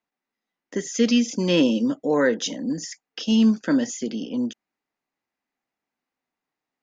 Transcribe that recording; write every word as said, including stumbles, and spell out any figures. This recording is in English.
The city's name origins came from a city in